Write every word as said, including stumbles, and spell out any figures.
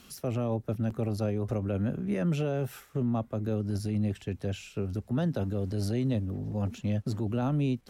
stwarzało pewnego rodzaju problemy. Wiem, że w mapach geodezyjnych, czy też w dokumentach geodezyjnych, łącznie z Googlami,